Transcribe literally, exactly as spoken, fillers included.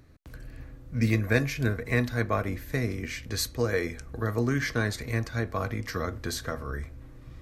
The invention of antibody phage display revolutionized antibody drug discovery.